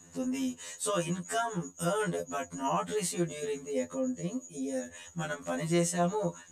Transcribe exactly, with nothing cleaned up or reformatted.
So income earned but not receive during the accounting year. మనం పని చేసాము,